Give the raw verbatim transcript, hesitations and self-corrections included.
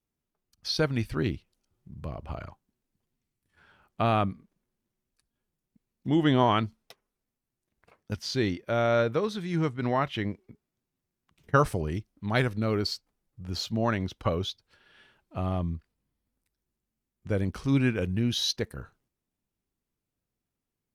seventy-three, Bob Heil. Um, moving on. Let's see. Uh, those of you who have been watching carefully might have noticed this morning's post um, that included a new sticker.